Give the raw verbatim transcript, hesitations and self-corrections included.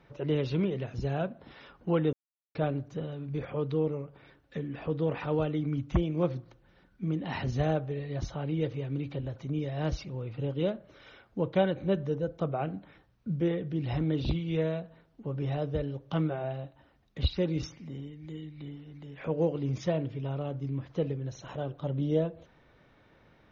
عليها جميع الأحزاب، واللي كانت بحضور الحضور حوالي مئتين وفد من أحزاب يسارية في أمريكا اللاتينية آسيا وإفريقيا، وكانت نددت طبعا بالهمجية وبهذا القمع الشرس لحقوق الإنسان في الأراضي المحتلة من الصحراء الغربية.